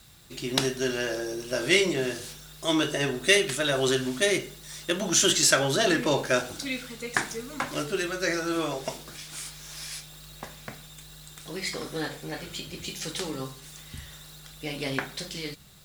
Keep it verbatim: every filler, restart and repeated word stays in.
Qui venait de la, de la vigne, on mettait un bouquet, puis il fallait arroser le bouquet. Il y a beaucoup de choses qui s'arrosaient à l'époque. Hein. Tous les prétextes étaient bons. Ouais, tous les prétextes étaient bons. Oui, parce qu'on a, on a des, petites, des petites photos là. Il y a, il y a toutes les...